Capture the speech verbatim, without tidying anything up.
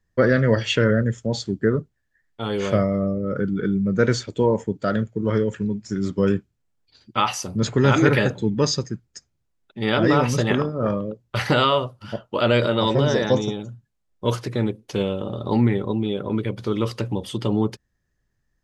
يعني وحشة يعني في مصر وكده، ايوه ايوه. فالمدارس هتقف والتعليم كله هيقف لمدة أسبوعين. احسن الناس يا كلها عم فرحت كده. واتبسطت. يا عم أيوة الناس احسن يا عم. كلها اه. وانا انا عارفين والله يعني، زقططت. اختي كانت آه، امي امي امي كانت بتقول لاختك مبسوطه موت.